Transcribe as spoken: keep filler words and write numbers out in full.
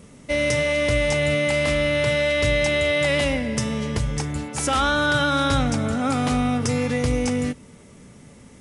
सा